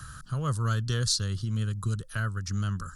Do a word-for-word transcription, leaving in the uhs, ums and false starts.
However, I dare say he made a good average member.